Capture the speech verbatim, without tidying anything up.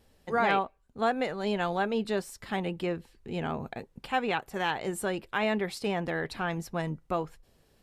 Right. Now, let me, you know, let me just kind of give, you know, a caveat to that is like, I understand there are times when both